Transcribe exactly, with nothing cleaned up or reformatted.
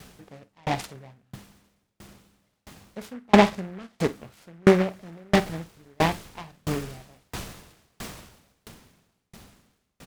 a la ciudad. Es un paraje mágico, sumido en una tranquilidad arrulladora.